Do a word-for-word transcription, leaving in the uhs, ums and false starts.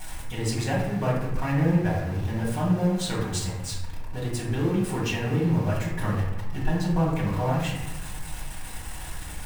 It is exactly like the primary battery in the fundamental circumstance that its ability for generating electric current depends upon chemical action.